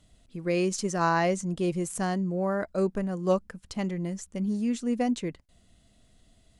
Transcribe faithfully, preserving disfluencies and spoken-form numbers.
He raised his eyes and gave his son more open a look of tenderness than he usually ventured.